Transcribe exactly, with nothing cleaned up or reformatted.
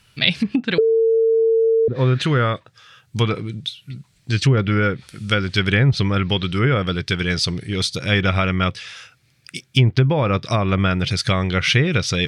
mig, tror jag. Och det tror jag både det tror jag du är väldigt överens om, eller både du och jag är väldigt överens om, just är det här med att inte bara att alla människor ska engagera sig